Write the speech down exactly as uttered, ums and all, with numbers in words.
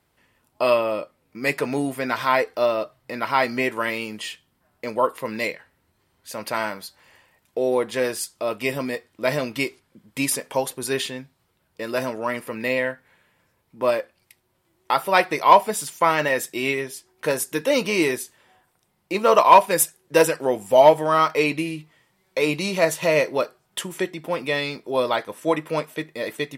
uh, make a move in the high uh in the high mid range and work from there sometimes, or just uh, get him let him get decent post position and let him reign from there. But I feel like the offense is fine as is, because the thing is, even though the offense doesn't revolve around A D, A D has had what two fifty point game, or like a forty point, fifty, fifty